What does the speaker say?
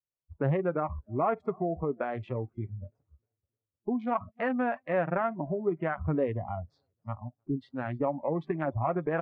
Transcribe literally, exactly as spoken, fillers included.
de hele dag live te volgen bij Zo vierendertig. Hoe zag Emmen er ruim honderd jaar geleden uit? Nou, kunstenaar Jan Oosting uit Hardenberg